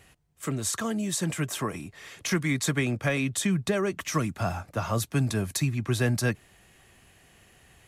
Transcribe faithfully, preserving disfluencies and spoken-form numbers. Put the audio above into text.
From the Sky News Centre at three, tributes are being paid to Derek Draper, the husband of T V presenter